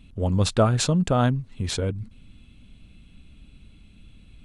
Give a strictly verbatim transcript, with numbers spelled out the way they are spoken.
"One must die sometime," he said.